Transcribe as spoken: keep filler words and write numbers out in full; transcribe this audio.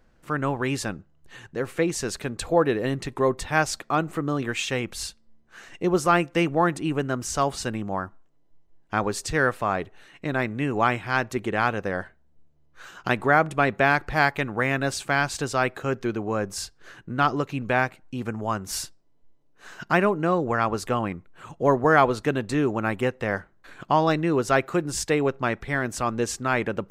for no reason, their faces contorted into grotesque, unfamiliar shapes. It was like they weren't even themselves anymore. I was terrified, and I knew I had to get out of there. I grabbed my backpack and ran as fast as I could through the woods, not looking back even once. I don't know where I was going, or where I was going to do when I get there. All I knew is I couldn't stay with my parents on this night of the